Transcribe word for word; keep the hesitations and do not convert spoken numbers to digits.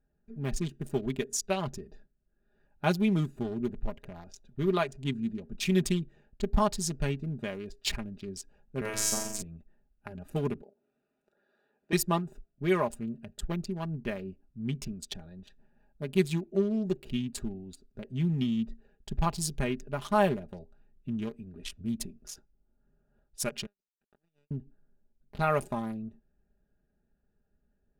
Message before we get started. As we move forward with the podcast, we would like to give you the opportunity to participate in various challenges that are exciting and affordable. This month, we are offering a twenty-one day meetings challenge that gives you all the key tools that you need to participate at a higher level in your English meetings, such as clarifying,